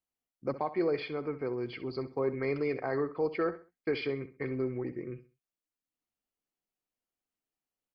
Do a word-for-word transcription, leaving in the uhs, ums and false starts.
The population of the village was employed mainly in agriculture, fishing, and loom weaving.